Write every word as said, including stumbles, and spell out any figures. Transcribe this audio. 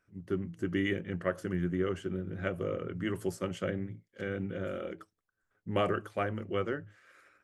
to, to be in proximity to the ocean and have a beautiful sunshine and uh, moderate climate weather.